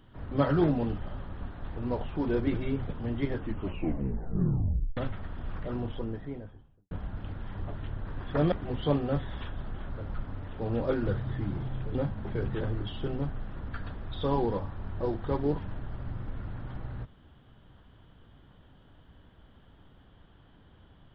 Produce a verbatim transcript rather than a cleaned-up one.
معلوم المقصود به من جهة فصول المصنفين في السنة، فما مصنف ومؤلف في فئة أهل السنة صغر أو كبر